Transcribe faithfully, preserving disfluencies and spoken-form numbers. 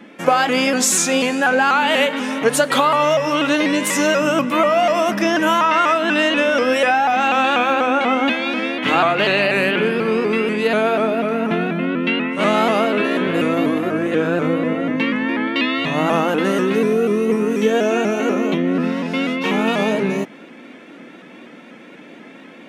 Body was seen the light. It's a cold and it's a broken hallelujah. Hallelujah. Hallelujah. Hallelujah. Hallelujah.